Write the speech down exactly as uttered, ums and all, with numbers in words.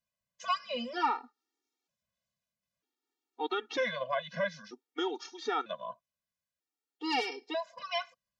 庄云啊。哦，但这个的话一开始是没有出现的吗？对，就后面